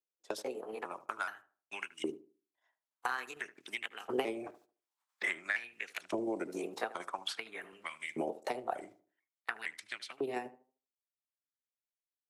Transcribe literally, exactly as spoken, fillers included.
Sở Xây dựng Dân tộc đó là Ngô Đình Diệm. À, với được với được là hôm nay hiện nay được thành phố Ngô Đình Diệm ra khỏi công xây dựng vào ngày một tháng bảy năm một nghìn chín trăm sáu mươi hai.